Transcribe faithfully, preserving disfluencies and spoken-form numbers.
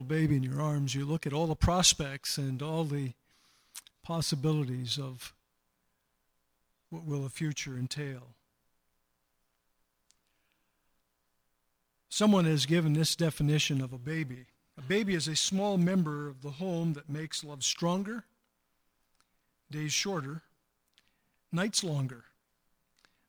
baby in your arms, you look at all the prospects and all the possibilities of what will the future entail. Someone has given this definition of a baby. A baby is a small member of the home that makes love stronger, days shorter, nights longer,